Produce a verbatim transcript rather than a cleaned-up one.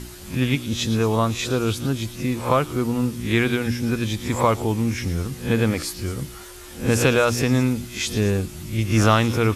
evlilik içinde olan kişiler arasında ciddi fark ve bunun geri dönüşünde de ciddi fark olduğunu düşünüyorum. Ne demek istiyorum? Mesela senin işte bir design tarafı